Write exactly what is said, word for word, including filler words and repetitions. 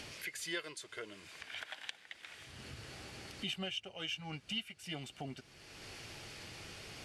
fixieren zu können. Ich möchte euch nun die Fixierungspunkte